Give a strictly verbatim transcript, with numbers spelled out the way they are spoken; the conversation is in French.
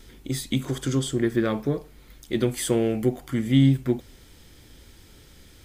ils, ils courent toujours sous l'effet d'un poids. Et donc ils sont beaucoup plus vifs, beaucoup